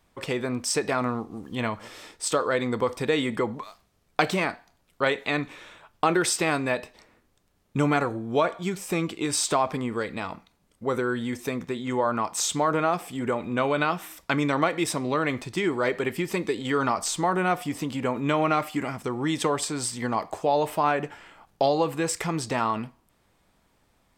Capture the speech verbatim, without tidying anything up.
okay, then sit down and, you know, start writing the book today, you'd go, I can't, right? And understand that no matter what you think is stopping you right now, whether you think that you are not smart enough, you don't know enough. I mean, there might be some learning to do, right? But if you think that you're not smart enough, you think you don't know enough, you don't have the resources, you're not qualified, all of this comes down